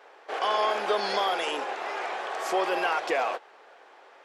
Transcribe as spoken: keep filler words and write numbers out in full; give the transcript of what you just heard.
On the money for the knockout.